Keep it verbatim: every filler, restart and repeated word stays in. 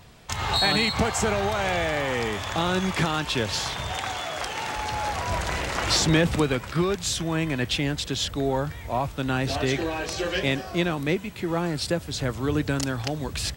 And he puts it away. Unconscious. Smith with a good swing and a chance to score off the nice dig. And, you know, maybe Kirai and Steffes have really done their homework.